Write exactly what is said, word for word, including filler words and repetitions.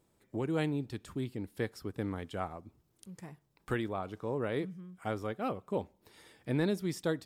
what do I need to tweak and fix within my job? Okay. Pretty logical, right? Mm-hmm. I was like, oh, cool. And then as we start